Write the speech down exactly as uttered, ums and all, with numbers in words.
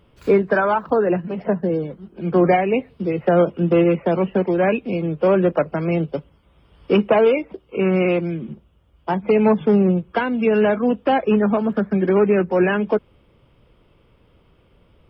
el trabajo de las mesas de rurales, de, de desarrollo rural en todo el departamento. Esta vez eh, hacemos un cambio en la ruta y nos vamos a San Gregorio de Polanco.